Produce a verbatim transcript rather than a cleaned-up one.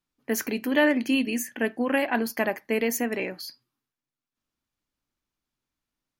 La escritura del yidis recurre a los caracteres hebreos.